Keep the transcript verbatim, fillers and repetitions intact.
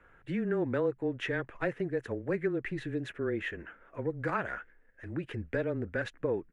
Do you know, Melek, old chap, I think that's a regular piece of inspiration. A regatta, and we can bet on the best boat.